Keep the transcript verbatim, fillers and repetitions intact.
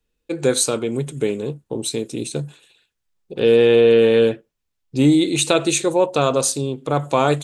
Ele deve saber muito bem, né? Como cientista. É, de estatística voltada assim para Python